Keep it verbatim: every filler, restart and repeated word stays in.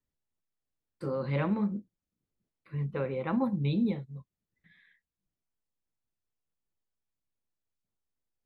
Todos éramos, pues en teoría éramos niñas, ¿no?